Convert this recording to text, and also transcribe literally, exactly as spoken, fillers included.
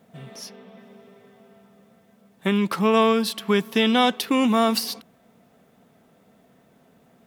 enclosed within a tomb of stone.